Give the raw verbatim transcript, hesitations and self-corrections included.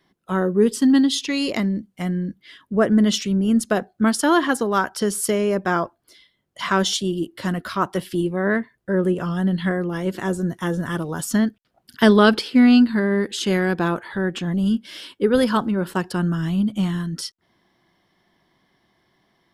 our roots in ministry and, and what ministry means. But Marcella has a lot to say about how she kind of caught the fever early on in her life as an, as an adolescent. I loved hearing her share about her journey. It really helped me reflect on mine. And